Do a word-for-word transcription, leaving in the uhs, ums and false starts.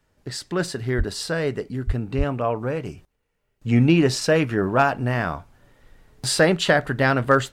explicit here to say that you're condemned already. You need a Savior right now. Same chapter down in verse